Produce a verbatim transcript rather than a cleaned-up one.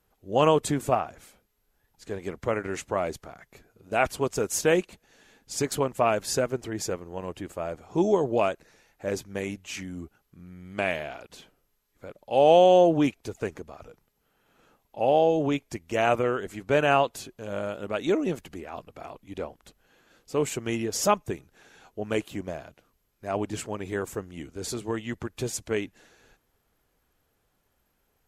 one oh two five. He's going to get a Predators prize pack. That's what's at stake. six one five, seven three seven, one oh two five. Who or what has made you mad? You've had all week to think about it. All week to gather. If you've been out uh, and about, you don't even have to be out and about. You don't. Social media, something will make you mad. Now we just want to hear from you. This is where you participate.